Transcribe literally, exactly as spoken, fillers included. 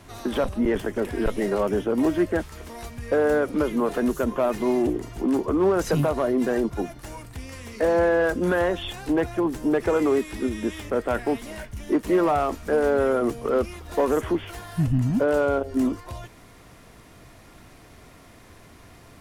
já tinha esta já tinha gravado esta música, uh, mas não a tenho cantado, não, não a cantava ainda em público. Uh, mas naquele, naquela noite desse espetáculo eu tinha lá uh, uh, fotógrafos, uhum. uh,